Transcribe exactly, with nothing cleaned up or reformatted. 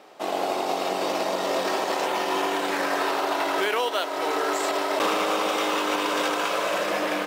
Good hold up, Coders.